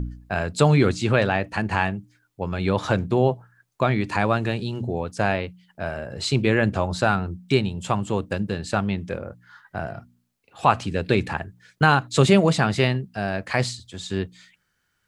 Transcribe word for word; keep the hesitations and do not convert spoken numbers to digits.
呃，终于有机会来谈谈我们有很多关于台湾跟英国在呃性别认同上、电影创作等等上面的呃话题的对谈。那首先我想先呃开始就是